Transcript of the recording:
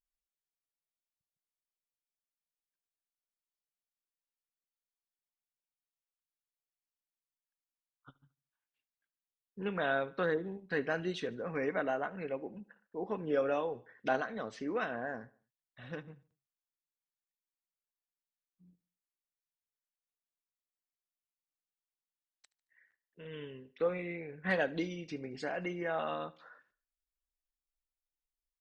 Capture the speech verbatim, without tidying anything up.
Nhưng mà tôi thấy thời gian di chuyển giữa Huế và Đà Nẵng thì nó cũng cũng không nhiều đâu. Đà Nẵng nhỏ xíu à. Ừm, tôi hay là đi thì mình sẽ đi ờ,